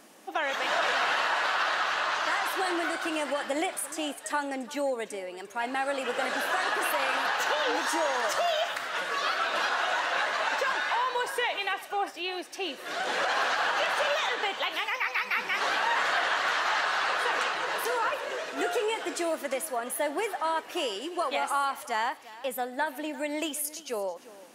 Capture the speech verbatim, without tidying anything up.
Very big. That's when we're looking at what the lips, teeth, tongue and jaw are doing, and primarily we're going to be focusing on the jaw. Teeth? John, almost certainly not supposed to use teeth. Just a little bit, like... It's all right. Looking at the jaw for this one, so with R P, what yes. we're after is a lovely released jaw.